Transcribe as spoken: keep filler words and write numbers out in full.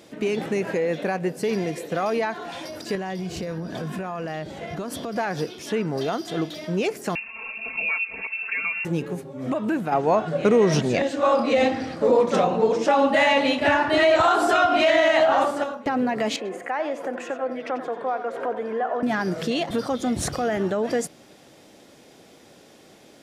W pięknych, tradycyjnych strojach wcielali się w rolę gospodarzy, przyjmując lub nie chcąc bo bywało różnie. Anna Gasińska, jestem przewodniczącą koła gospodyń Leonianki. Wychodząc z kolendą, to jest